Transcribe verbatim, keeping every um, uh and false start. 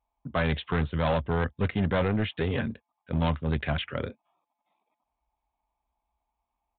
by an experienced developer looking to better understand the long-term tax credit.